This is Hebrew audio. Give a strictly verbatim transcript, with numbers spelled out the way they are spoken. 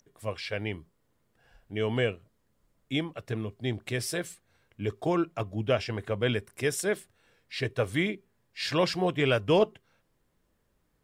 כבר שנים. אני אומר, אם אתם נותנים כסף, לכל אגודה שמקבלת כסף, שתביא שלוש מאות ילדות